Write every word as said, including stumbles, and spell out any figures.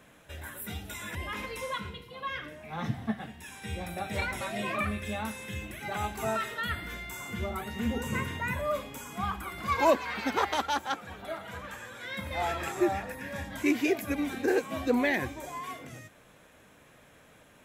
Nah, yang dapat yang menangin komiknya dapat dua ratus ribu. Baru. Oh. He hits the the, the man.